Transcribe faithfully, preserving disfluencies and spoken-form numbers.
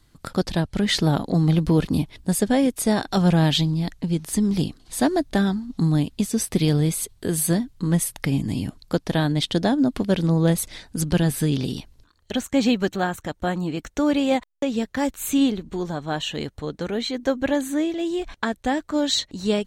котра пройшла у Мельбурні, називається «Враження від землі». Саме там ми і зустрілись з мисткинею, котра нещодавно повернулась з Бразилії. Розкажіть, будь ласка, пані Вікторія, яка ціль була вашої подорожі до Бразилії, а також які